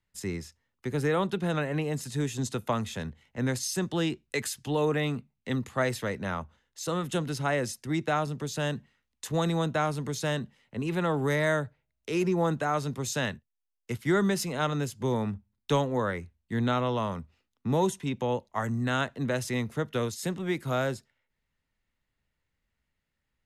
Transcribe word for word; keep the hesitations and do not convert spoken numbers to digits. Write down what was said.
because they don't depend on any institutions to function, and they're simply exploding in price right now. Some have jumped as high as three thousand percent, twenty-one thousand percent, and even a rare eighty-one thousand percent. If you're missing out on this boom, don't worry, you're not alone. Most people are not investing in crypto simply because